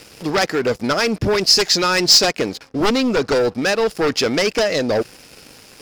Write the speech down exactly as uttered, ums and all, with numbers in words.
record of nine point six nine seconds, winning the gold medal for Jamaica in the